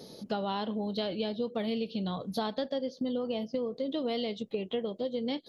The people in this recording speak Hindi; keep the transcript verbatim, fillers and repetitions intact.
गवार हो जा या जो पढ़े लिखे ना हो, ज्यादातर इसमें लोग ऐसे होते हैं जो वेल एजुकेटेड होते हैं, जिन्हें